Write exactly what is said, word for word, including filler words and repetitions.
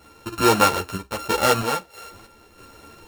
Depuis au Maroc, ça fait un mois.